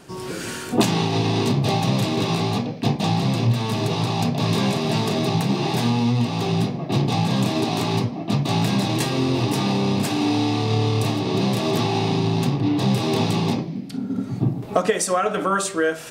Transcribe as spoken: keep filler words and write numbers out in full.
Okay, so out of the verse riff,